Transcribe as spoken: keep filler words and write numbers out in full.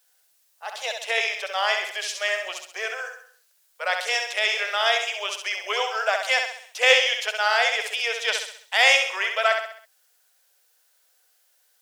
I can't tell you tonight if this man was bitter, but I can tell you tonight he was bewildered. I can't tell you tonight if he is just angry, but I